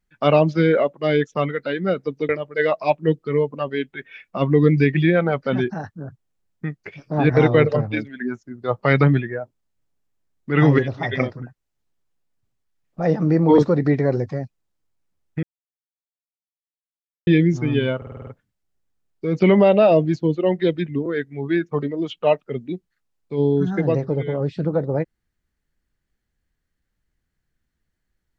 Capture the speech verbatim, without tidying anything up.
आराम से अपना एक साल का टाइम है, तब तो करना पड़ेगा। आप लोग करो अपना वेट, आप लोगों ने देख लिया ना पहले। हाँ ये मेरे हाँ, को वो तो है भाई। एडवांटेज मिल गया, इस चीज का फायदा मिल गया। मेरे को हाँ ये तो वेट नहीं फायदा है करना तुम्हें। पड़ेगा। भाई हम भी मूवीज और को रिपीट कर लेते हैं। ये भी सही है हम्म। यार। तो चलो मैं ना अभी सोच रहा हूँ कि अभी लो एक मूवी थोड़ी मतलब स्टार्ट कर दूँ, तो उसके हाँ बाद देखो फिर। देखो, अभी शुरू कर दो भाई।